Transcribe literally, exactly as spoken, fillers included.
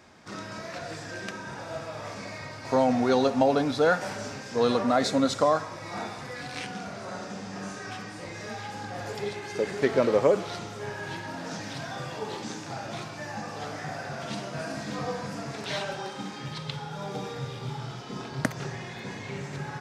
Chrome wheel lip moldings there. Really look nice on this car. Let's take a peek under the hood.